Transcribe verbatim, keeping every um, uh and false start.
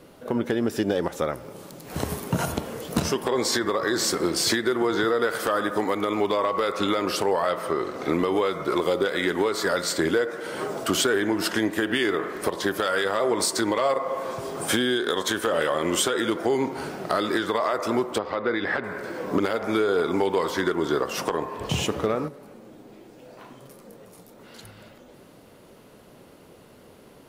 لكم الكلمة سيد نائب محترم. شكرا السيد الرئيس. السيد الوزير، لا يخفى عليكم أن المضاربات اللامشروعة في المواد الغذائية الواسعة الاستهلاك تساهم بشكل كبير في ارتفاعها والاستمرار في ارتفاعها. نسائلكم عن الإجراءات المتخذة للحد من هذا الموضوع سيد الوزير. شكرا. شكرا.